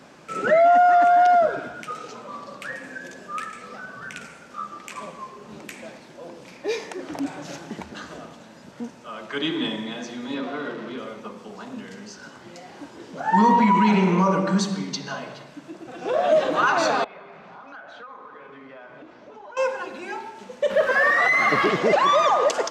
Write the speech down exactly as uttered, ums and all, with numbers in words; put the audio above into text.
Uh, good evening. As you may have heard, we are the Blenders. We'll be reading Mother Gooseberry tonight. Actually, I'm not sure what we're going to do yet. Oh, I have an idea.